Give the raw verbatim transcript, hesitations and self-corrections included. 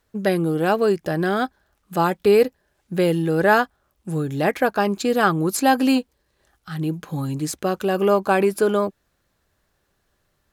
बेंगळूरा वयतना वाटेर वेल्लोरा व्हडल्या ट्रकांची रांगूच लागली आनी भंय दिसपाक लागलो गाडी चलोवंक.